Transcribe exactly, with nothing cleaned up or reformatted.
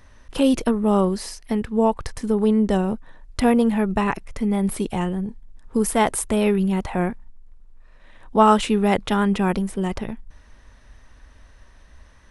Kate arose and walked to the window, turning her back to Nancy Ellen, who sat staring at her, while she read John Jardin's letter.